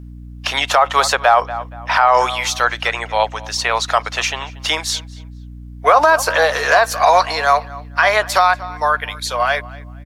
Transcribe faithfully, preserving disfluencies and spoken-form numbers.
Can you talk to us about how you started getting involved with the sales competition teams? Well, that's uh, that's all, you know. I had taught marketing, so I